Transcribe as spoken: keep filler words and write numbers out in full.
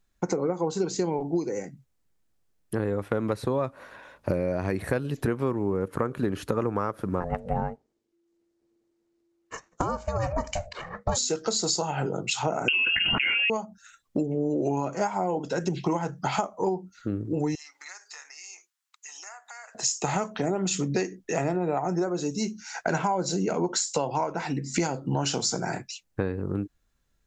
حتى لو علاقه بسيطه بس هي موجوده يعني. ايوه فاهم، بس هو آه، هيخلي تريفر وفرانكلين يشتغلوا معاه في مع اه في مهمات. بس القصه صح مش حقيقة. ورائعه وبتقدم كل واحد بحقه، وبجد يعني ايه اللعبه تستحق. يعني انا مش متضايق، يعني انا لو عندي لعبه زي دي انا هقعد زي روك ستار هقعد احلب فيها اتناشر سنه عادي. ايوه